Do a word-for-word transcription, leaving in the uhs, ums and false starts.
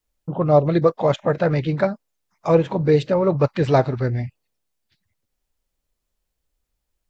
उनको normally cost पड़ता है मेकिंग का, और इसको बेचते हैं वो लोग बत्तीस लाख रुपए में.